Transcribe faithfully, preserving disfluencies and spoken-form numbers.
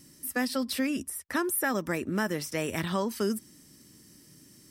special treats. Come celebrate Mother's Day at Whole Foods.